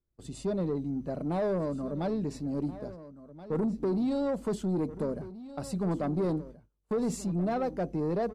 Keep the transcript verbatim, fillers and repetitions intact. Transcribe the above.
posición en el internado normal de señoritas. Por un periodo fue su directora, así como también fue designada catedrática